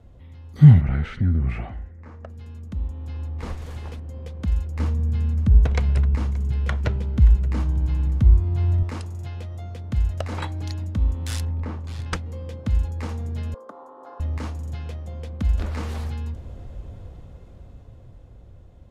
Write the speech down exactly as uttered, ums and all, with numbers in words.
Dobra, już niedużo.